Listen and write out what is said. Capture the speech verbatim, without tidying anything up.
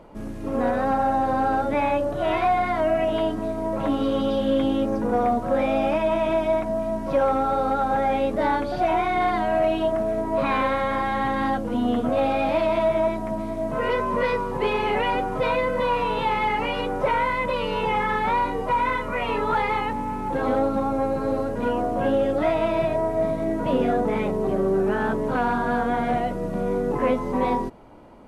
Love and caring, peaceful bliss, joys of sharing, happiness, Christmas spirits in the air, Eternia and everywhere. Don't you feel it? Feel that you're a part. Christmas